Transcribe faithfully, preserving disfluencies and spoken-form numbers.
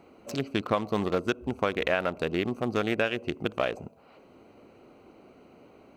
Herzlich willkommen zu unserer siebten Folge Ehrenamt erleben von Solidarität mit Waisen.